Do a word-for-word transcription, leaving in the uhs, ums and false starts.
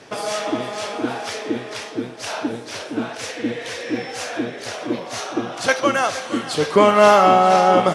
چه کنم چه کنم